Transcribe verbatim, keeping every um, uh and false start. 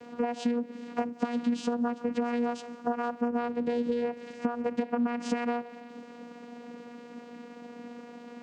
Bless you, and thank you so much for joining us on our program today here from the Diplomat Center.